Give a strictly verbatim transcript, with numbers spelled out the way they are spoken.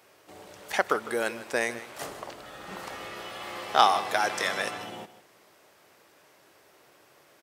pepper gun thing. Oh, god damn it.